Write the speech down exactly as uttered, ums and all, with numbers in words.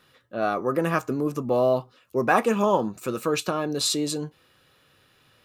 Uh, we're going to have to move the ball. We're back at home for the first time this season.